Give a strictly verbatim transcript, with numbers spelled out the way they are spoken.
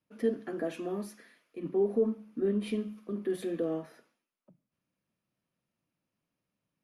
Engagements in Bochum, München und Düsseldorf.